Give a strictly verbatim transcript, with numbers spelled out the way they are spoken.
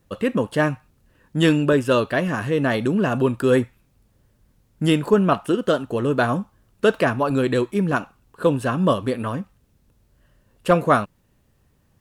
ở Tiết Mộc Trang. Nhưng bây giờ cái hả hê này đúng là buồn cười. Nhìn khuôn mặt dữ tợn của Lôi Báo, tất cả mọi người đều im lặng, không dám mở miệng nói. Trong khoảng